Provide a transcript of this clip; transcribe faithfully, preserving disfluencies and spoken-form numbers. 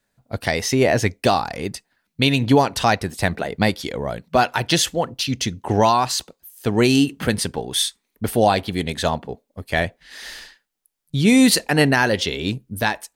Okay, see it as a guide, meaning you aren't tied to the template, make it your own. But I just want you to grasp three principles before I give you an example, okay? Use an analogy that